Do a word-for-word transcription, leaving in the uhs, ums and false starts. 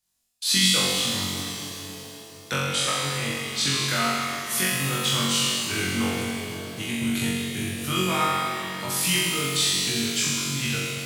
Sidste år, der blev slået af cirka fem hundrede tons øh, nogle ikke udkendte øh, fødevarer og fire hundrede tusind liter